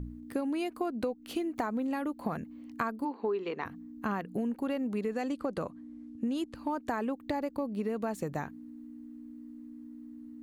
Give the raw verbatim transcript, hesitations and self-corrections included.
ᱠᱟᱹᱢᱤᱭᱟᱹ ᱠᱚ ᱫᱚᱠᱠᱷᱤᱱ ᱛᱟᱢᱤᱞᱱᱟᱲᱩ ᱠᱷᱚᱱ ᱟᱹᱜᱩ ᱦᱩᱭ ᱞᱮᱱᱟ ᱟᱨ ᱩᱱᱠᱩᱨᱮᱱ ᱵᱤᱨᱟᱹᱫᱟᱹᱞᱤ ᱠᱚᱫᱚ ᱱᱤᱛ ᱦᱚᱸ ᱛᱟᱞᱩᱠᱴᱟ ᱨᱮᱠᱚ ᱜᱤᱨᱟᱹᱵᱟᱥ ᱮᱫᱟ ᱾